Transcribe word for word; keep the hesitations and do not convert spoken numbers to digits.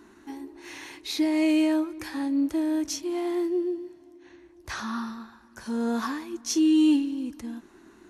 谁又看得见？他可还记得